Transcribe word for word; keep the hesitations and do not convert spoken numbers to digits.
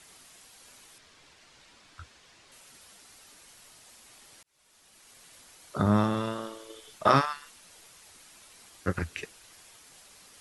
あー、あー、なんだっけ。